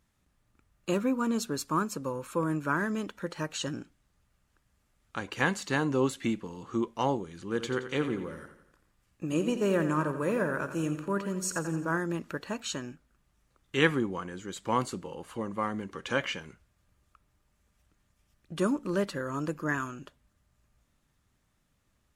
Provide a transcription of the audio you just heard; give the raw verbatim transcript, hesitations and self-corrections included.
Everyone is responsible for environment protection. I can't stand those people who always litter everywhere. Maybe they are not aware of the importance of environment protection. Everyone is responsible for environment protection. Don't litter on the ground.